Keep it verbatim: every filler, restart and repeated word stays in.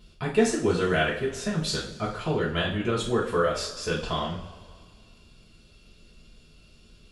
"I guess it was Eradicate Sampson, a colored man who does work for us," said Tom.